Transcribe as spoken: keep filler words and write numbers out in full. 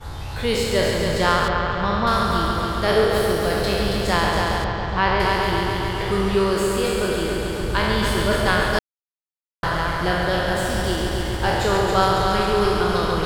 Christ ꯀꯨꯝꯖꯥ ꯃꯃꯥꯡꯒꯤ ꯇꯔꯨꯛꯁꯨꯕ ꯆꯍꯤꯆꯥꯗ ꯚꯥꯔꯠꯀꯤ ꯈꯨꯟꯌꯣꯜ ꯁꯦꯝꯕꯒꯤ ꯑꯅꯤꯁꯨꯕ ꯇꯥꯡꯀꯛ ꯂꯝꯗꯝ ꯑꯁꯤꯒꯤ ꯑꯆꯧꯕ ꯃꯌꯣꯜ ꯑꯃ ꯑꯣꯏꯔꯛꯈꯤ꯫